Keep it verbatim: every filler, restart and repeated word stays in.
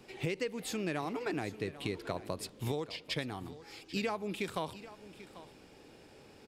Հետևություններ անում են այդ դեպքի հետ կապված, ոչ չեն անում։ Իրավունքի խախտում